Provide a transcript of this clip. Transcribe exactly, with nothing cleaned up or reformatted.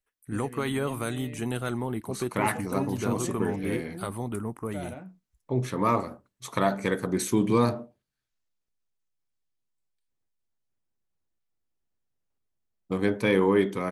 L'employeur valide généralement les Os compétences du craques lá, como candidat chama super. recommandé É, avant de l'employer. como que chamava? Os craques que era cabeçudo lá. noventa e oito,